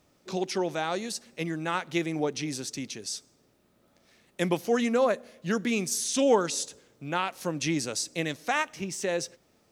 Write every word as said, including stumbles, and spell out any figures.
cultural values, and you're not giving what Jesus teaches. And before you know it, you're being sourced not from Jesus. And in fact, he says,